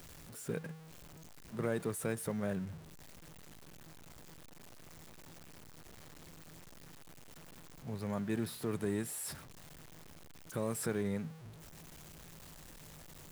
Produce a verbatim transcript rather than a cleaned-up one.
Você... Bereit, was heißt Samuel? O zaman bir üst turdayız. Galatasaray'ın